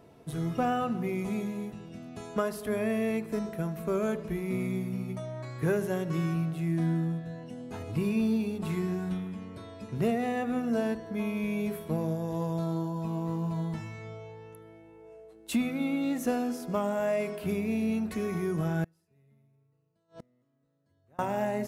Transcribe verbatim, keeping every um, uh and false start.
Around me, my strength and comfort be, 'cause I need you, I need you, never let me fall. Jesus, my King, to you I sing, I